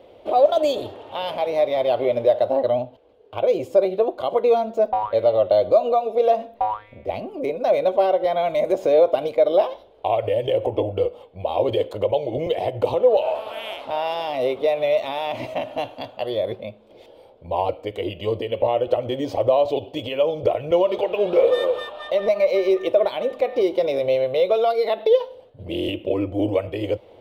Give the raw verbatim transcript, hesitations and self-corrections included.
කවුනදී? ආ හරි හරි හරි අපි වෙන දෙයක් කතා කරමු. අර ඉස්සර හිටපු කපටි වංශ. එතකොට ගොං ගොං පිළ. දැන් දෙන්න වෙන පාරක යනවා නේද සර්වර් තනි කරලා? ආ නෑ නෑ කොට උඩ මාව දැක්ක ගමන් උන් ඇක් ගහනවා. ආ ඒ කියන්නේ ආ හරි හරි. මාත් එක්ක හිටියෝ දෙන පාර ඡන්දෙදි සදා සොත්ති කියලා උන් දන්නවනේ කොට උඩ. එතෙන් එතකොට අනිත් කට්ටිය කියන්නේ මේ මේගොල්ලෝ වගේ කට්ටිය? මේ පොල් බූරුවන්ට ඒක